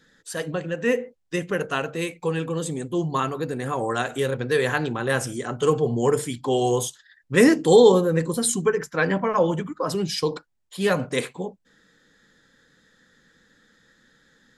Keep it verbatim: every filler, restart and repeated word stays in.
O sea, imagínate despertarte con el conocimiento humano que tenés ahora y de repente ves animales así antropomórficos, ves de todo, ¿entendés? Cosas súper extrañas para vos. Yo creo que va a ser un shock gigantesco.